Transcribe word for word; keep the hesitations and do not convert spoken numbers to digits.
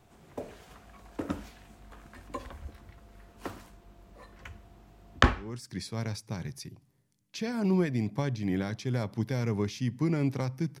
Ori scrisoarea stareței. Ce anume din paginile acelea putea răvăși până într-atât